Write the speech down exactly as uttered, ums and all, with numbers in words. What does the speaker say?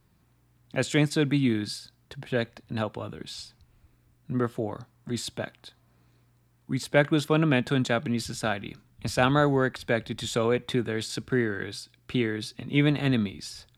as strengths would be used to protect and help others. Number four, respect. Respect was fundamental in Japanese society, and samurai were expected to show it to their superiors, peers, and even enemies.